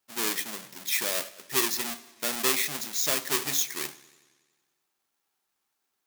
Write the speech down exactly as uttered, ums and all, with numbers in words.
version of the chart appears in Foundations of Psychohistory.